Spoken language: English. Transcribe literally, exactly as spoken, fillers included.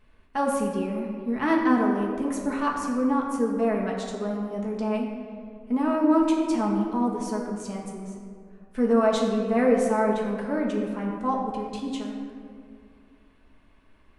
Elsie, dear, your Aunt Adelaide thinks perhaps you were not so very much to blame the other day, and now I want you to tell me all the circumstances, for though I should be very sorry to encourage you to find fault with your teacher,